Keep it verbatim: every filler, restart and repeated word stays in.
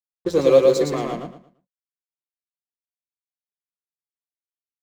Empezando la otra semana.